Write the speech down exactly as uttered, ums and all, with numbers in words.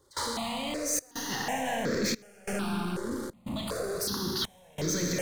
toys, like old school toys, like